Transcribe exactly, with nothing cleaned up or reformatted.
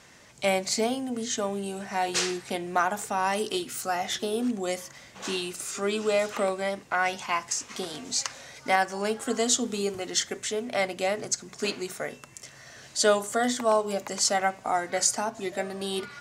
And today I'm going to be showing you how you can modify a Flash game with the freeware program iHacks Games. Now the link for this will be in the description, and again, it's completely free. So first of all, we have to set up our desktop. You're going to need